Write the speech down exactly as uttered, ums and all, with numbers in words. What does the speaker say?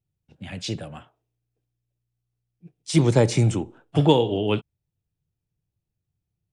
你还记得吗？记不太清楚，不过我我